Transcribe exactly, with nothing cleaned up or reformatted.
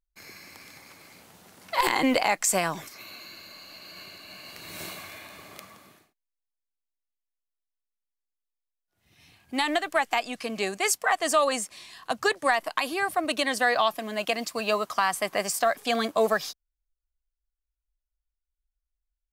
And exhale. Now, another breath that you can do. This breath is always a good breath. I hear from beginners very often when they get into a yoga class that they start feeling overheated.